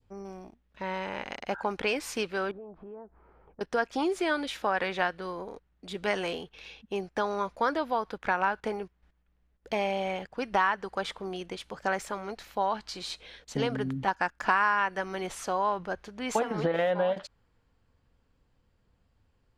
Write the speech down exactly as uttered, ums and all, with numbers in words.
Hum, é, é compreensível. Hoje em dia, eu tô há quinze anos fora já do, de Belém. Então, quando eu volto para lá, eu tenho é, cuidado com as comidas, porque elas são muito fortes. Você lembra do Sim. tacacá, da maniçoba? Tudo isso é Pois muito é, né? forte.